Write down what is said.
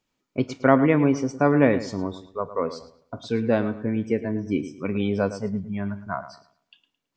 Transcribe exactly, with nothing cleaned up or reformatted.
Эти проблемы и составляют саму суть вопросов, обсуждаемых Комитетом здесь, в Организации Объединенных Наций.